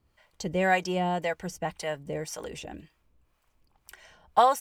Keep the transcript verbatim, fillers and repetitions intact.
to their idea, their perspective, their solution. Also,